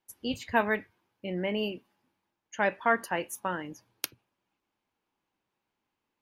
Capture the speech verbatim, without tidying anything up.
each covered in many tripartite spines.